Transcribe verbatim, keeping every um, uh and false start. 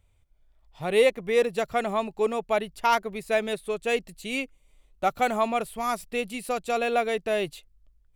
हरेक बेर जखन हम कोनो परीक्षाक विषयमे सोचैत छी तखन हमर श्वास तेजीसँ चलय लगैत अछि।